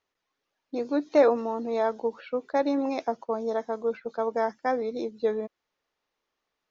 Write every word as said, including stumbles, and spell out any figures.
Ni gute umuntu yagushuka rimwe akongera akagushuka bwa kabiri ibyo bibaho.